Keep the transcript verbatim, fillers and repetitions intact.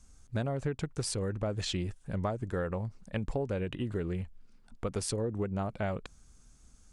Then Arthur took the sword by the sheath and by the girdle, and pulled at it eagerly, but the sword would not out.